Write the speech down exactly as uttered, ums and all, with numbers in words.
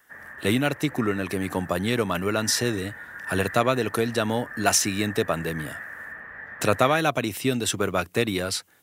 Leí un artículo en el que mi compañero Manuel Ansede alertaba de lo que él llamó la siguiente pandemia. Trataba de la aparición de superbacterias